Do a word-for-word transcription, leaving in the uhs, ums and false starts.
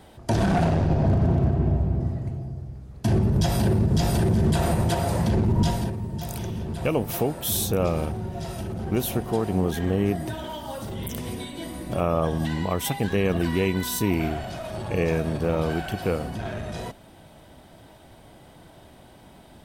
Hello folks, uh, this recording was made um, our second day on the Yangtze, and uh, we took a